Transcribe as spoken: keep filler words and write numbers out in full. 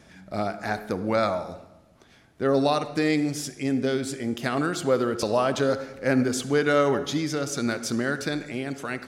uh, at the well. There are a lot of things in those encounters, whether it's Elijah and this widow or Jesus and that Samaritan, and frankly,